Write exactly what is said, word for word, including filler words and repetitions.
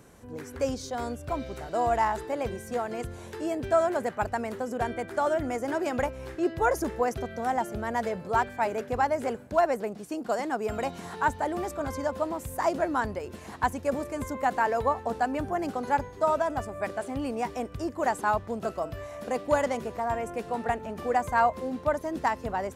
PlayStations, computadoras, televisiones y en todos los departamentos durante todo el mes de noviembre y por supuesto toda la semana de Black Friday que va desde el jueves veinticinco de noviembre hasta el lunes conocido como Cyber Monday. Así que busquen su catálogo o también pueden encontrar todas las ofertas en línea en i curazao punto com. Recuerden que cada vez que compran en Curazao un porcentaje va a